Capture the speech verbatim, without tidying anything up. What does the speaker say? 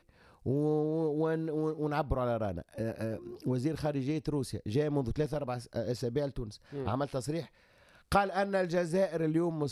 ونعبروا على رانا. وزير خارجية روسيا جاء منذ ثلاثة أربع أسابيع لتونس، عمل تصريح قال أن الجزائر اليوم